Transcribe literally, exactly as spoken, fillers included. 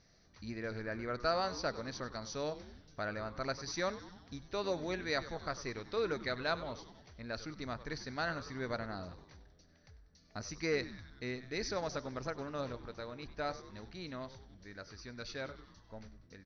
Y de los de La Libertad Avanza, con eso alcanzó para levantar la sesión. Y todo vuelve a foja cero. Todo lo que hablamos en las últimas tres semanas no sirve para nada. Así que eh, de eso vamos a conversar con uno de los protagonistas neuquinos de la sesión de ayer, con el